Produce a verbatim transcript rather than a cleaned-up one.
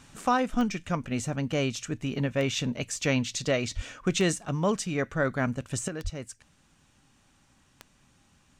five hundred companies have engaged with the Innovation Exchange to date, which is a multi-year programme that facilitates